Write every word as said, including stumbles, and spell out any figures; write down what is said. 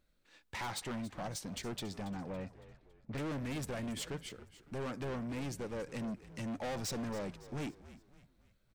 pastoring Protestant churches down that way, they were amazed that I knew Scripture. They were they were amazed that, the, and, and all of a sudden they were like, wait,